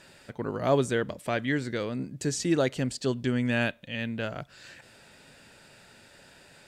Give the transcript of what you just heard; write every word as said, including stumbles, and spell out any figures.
like whenever I was there about five years ago, and to see like him still doing that, and uh,